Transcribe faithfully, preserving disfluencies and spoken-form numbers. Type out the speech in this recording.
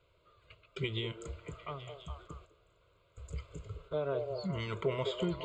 Где? А. Разница. По мосту идти?